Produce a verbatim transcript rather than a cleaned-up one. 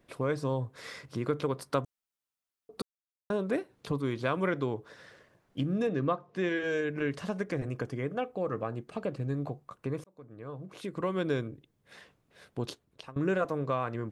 좋아해서 이게 이것저것 듣다 하는데 저도 이제 아무래도 있는 음악들을 찾아 듣게 되니까 되게 옛날 거를 많이 파게 되는 것 같긴 했었거든요. 혹시 그러면은 뭐 장르라던가 아니면